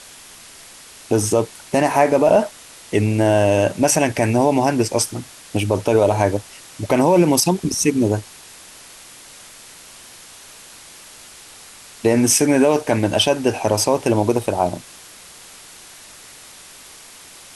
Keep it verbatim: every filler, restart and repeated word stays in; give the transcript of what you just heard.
بالظبط. تاني حاجة بقى، إن آه، مثلا كان هو مهندس أصلا، مش بلطجي ولا حاجة، وكان هو اللي مصمم السجن ده. لأن السجن دوت كان من أشد الحراسات اللي موجودة في العالم.